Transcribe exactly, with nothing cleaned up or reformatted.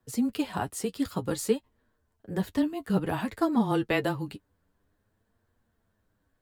سم کے حادثے کی خبر سے دفتر میں گھبراہٹ کا ماحول پیدا ہو گیا۔